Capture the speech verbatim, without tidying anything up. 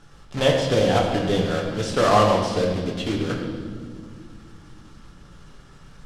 Next day after dinner, Mister Arnold said to the tutor,